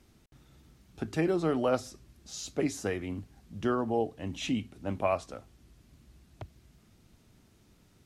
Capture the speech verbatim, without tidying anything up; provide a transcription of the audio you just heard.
Potatoes are less space-saving, durable, and cheap than pasta.